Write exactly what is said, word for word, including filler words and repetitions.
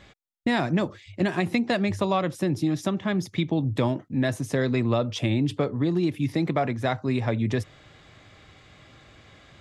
Yeah, no. And I think that makes a lot of sense. You know, sometimes people don't necessarily love change, but really, if you think about exactly how you just